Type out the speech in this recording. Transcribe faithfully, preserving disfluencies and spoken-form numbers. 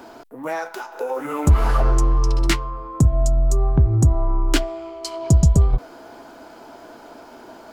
Rap Audio.